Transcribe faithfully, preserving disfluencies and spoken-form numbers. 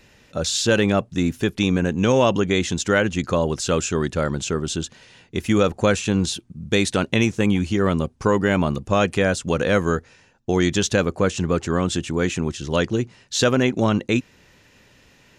uh, setting up the fifteen-minute no-obligation strategy call with South Shore Retirement Services. If you have questions based on anything you hear on the program, on the podcast, whatever, or you just have a question about your own situation, which is likely, seven eight one, eight